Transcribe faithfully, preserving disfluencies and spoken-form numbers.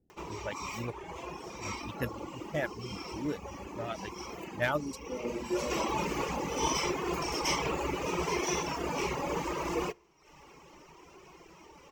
It's like a unicorn. Because you can't really do it. Not like now these